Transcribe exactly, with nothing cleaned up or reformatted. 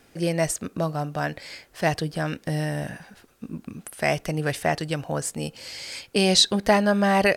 Én ezt magamban fel tudjam ö, fejteni, vagy fel tudjam hozni. És utána már